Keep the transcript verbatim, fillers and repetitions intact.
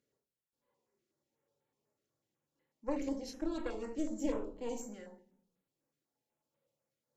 Выглядишь круто, запиздил, песня.